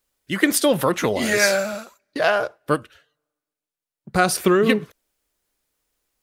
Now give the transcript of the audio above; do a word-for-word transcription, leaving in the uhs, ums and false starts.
You can still virtualize. Yeah. Yeah. Vir- Pass through. You,